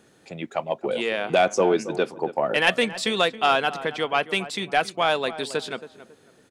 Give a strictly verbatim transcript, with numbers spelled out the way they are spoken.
can you come up with? Yeah, that's always the difficult part. And I think too, like, uh, not to cut you off, I think too, that's why like there's such an